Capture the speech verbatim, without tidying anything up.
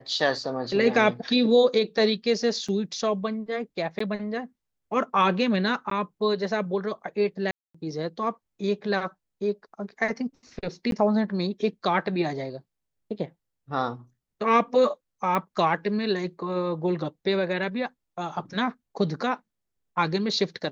अच्छा, समझ लाइक गया मैं। आपकी वो एक तरीके से स्वीट शॉप बन जाए, कैफे बन जाए। और आगे में ना आप, जैसा आप बोल रहे हो एट लाख रुपीज है, तो आप एक लाख, एक आई थिंक फिफ्टी थाउजेंड में ही एक कार्ट भी आ जाएगा। ठीक है। हाँ। तो आप आप कार्ट में लाइक गोलगप्पे वगैरह भी अ, अपना खुद का आगे में शिफ्ट कर